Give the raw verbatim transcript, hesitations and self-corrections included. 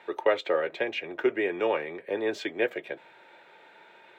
request our attention could be annoying and insignificant.